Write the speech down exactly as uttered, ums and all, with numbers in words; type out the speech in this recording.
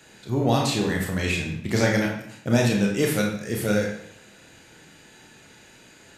Who wants your information? Because I can imagine that if a, if a